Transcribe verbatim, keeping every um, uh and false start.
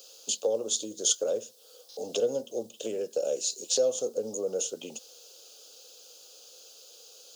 munisipale bestuurder skryf om dringend optrede te eis. Excelsior inwoners verdien